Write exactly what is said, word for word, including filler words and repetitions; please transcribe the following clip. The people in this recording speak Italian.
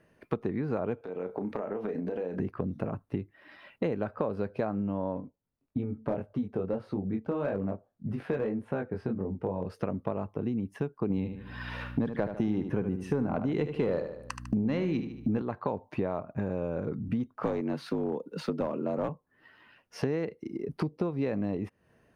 potevi usare per comprare o vendere dei contratti. E la cosa che hanno impartito da subito è una differenza che sembra un po' strampalata all'inizio con i mercati tradizionali, e che nei, nella coppia eh, Bitcoin su, su dollaro, se tutto viene